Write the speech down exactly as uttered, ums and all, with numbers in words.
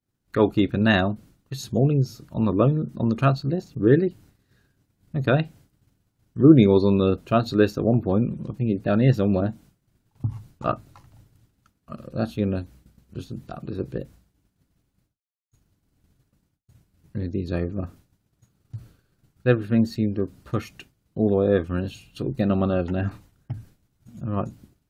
Goalkeeper now. Chris Smalling's on the loan on the transfer list? Really? Okay. Rooney was on the transfer list at one point. I think he's down here somewhere. But I'm actually gonna just adapt this a bit. Move these over. Everything seemed to have pushed all the way over, and it's sort of getting on my nerves now. Alright,